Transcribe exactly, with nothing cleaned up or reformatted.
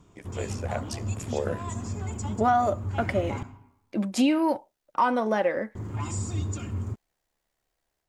Places I haven't seen before. Well, okay. Do you, on the letter,